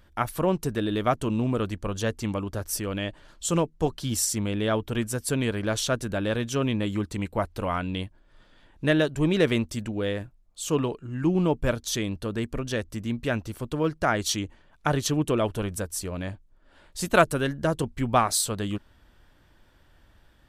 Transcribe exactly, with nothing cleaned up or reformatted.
A fronte dell'elevato numero di progetti in valutazione, sono pochissime le autorizzazioni rilasciate dalle regioni negli ultimi quattro anni. Nel duemilaventidue, solo l'uno per cento dei progetti di impianti fotovoltaici ha ricevuto l'autorizzazione. Si tratta del dato più basso degli ultimi